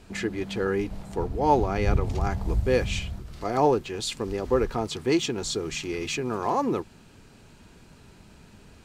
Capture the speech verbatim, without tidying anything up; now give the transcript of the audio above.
tributary for walleye out of Lac La Biche. Biologists from the Alberta Conservation Association are on the